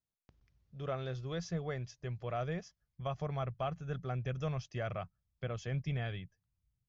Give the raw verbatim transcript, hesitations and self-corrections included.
Durant les dues següents temporades va formar part del planter donostiarra, però sent inèdit.